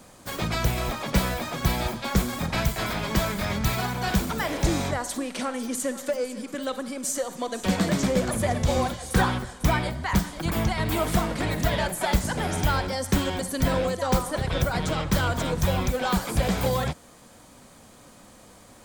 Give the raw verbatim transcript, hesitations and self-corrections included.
Last week, honey, he's in fame. He been loving himself more than people in jail. I said, boy, stop, run it back. You damn, you're fucking, can you play that sex? I'm as smart as to Mister Know-It-All. Said I could write drop down to a formula. I said, boy.